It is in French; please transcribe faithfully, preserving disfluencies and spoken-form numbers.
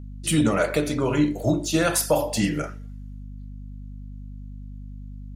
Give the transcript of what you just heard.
se situe dans la catégorie routière sportive.